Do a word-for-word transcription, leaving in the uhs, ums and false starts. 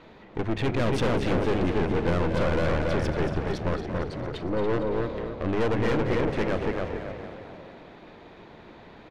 If we take out seventeen fifty, then the downside I anticipate that this market is much lower. On the other hand, if we can take out, take out, take out.